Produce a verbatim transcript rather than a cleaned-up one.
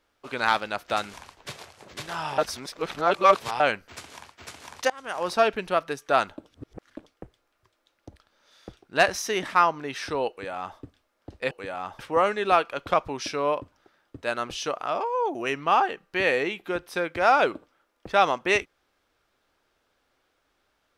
We're going to have enough done. No, that's no Glock phone. Damn it, I was hoping to have this done. Let's see how many short we are. If we are. If we're only like a couple short, then I'm sure... Oh, we might be good to go. Come on, big.